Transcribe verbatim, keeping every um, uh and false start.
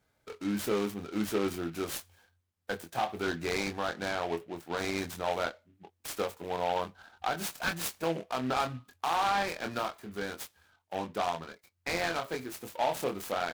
the Usos, when the Usos are just at the top of their game right now with, with Reigns and all that stuff going on. I just I just don't I'm not I am not convinced on Dominic. And I think it's the, also the fact